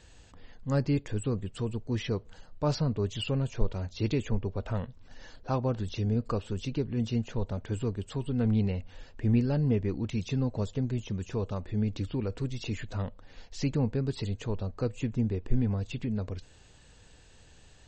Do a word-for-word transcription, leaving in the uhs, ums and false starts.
ngadi tuzo gi chozo kushop pasan doji sona choda jere chongdo patang lakbardu jemi kapsu jigep lunjin choda tuzo gi chozo namine bimilan mebe uti jino koskem gi chimbu choda bimi dikzu la tuji chishu tang sigyong pemba chirin choda kapjubdin be bimi ma chitu nabar